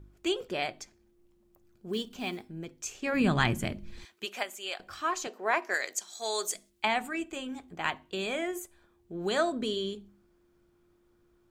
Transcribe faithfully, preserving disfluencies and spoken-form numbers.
think it, we can materialize it, because the Akashic Records holds everything that is, will be,